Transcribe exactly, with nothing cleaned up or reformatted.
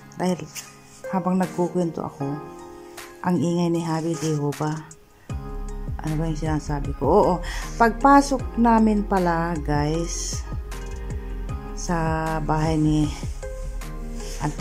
Dahil habang nagkukwento ako, ang ingay ni Habi Jehovah. Ano ba yung sinasabi ko? Oo, pagpasok namin pala guys sa bahay ni